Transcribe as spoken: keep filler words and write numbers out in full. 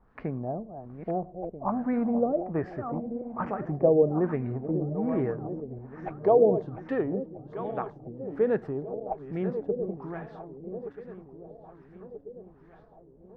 king now, or, I really like this city, I'd like to go on living here for years. Go on to do, that's infinitive, means to progress.